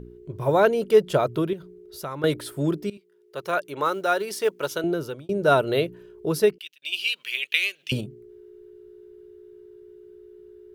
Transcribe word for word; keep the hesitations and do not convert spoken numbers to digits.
भवानी के चातुर्य, सामयिक स्फूर्ति, तथा ईमानदारी से प्रसन्न ज़मींदार ने, उसे कितनी ही भेंटें दीं